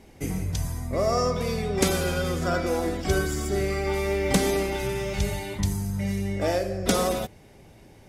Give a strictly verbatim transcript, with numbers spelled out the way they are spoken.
All the words I don't just say and